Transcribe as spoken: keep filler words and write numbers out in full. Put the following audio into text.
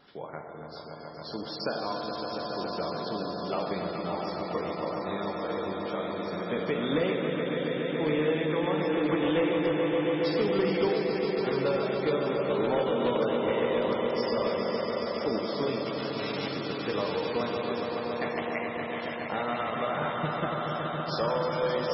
What happens? It's all set up, it's all done, it's all loving, it's pretty hot now, but it's all a bit lit, oh yeah, guys, a little bit lit, still legal, and uh, girl with a lot, a lot of hair, so full sleep, still like a blanket. um, sorry.